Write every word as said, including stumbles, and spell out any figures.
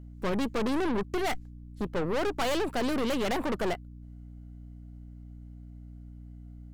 படி படின்னு முட்டுற. இப்ப ஒரு பயலும் கல்லூரியில இடம் கொடுக்கல.